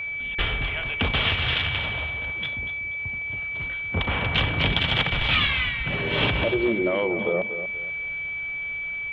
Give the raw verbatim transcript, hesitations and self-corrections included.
How does he know, bro?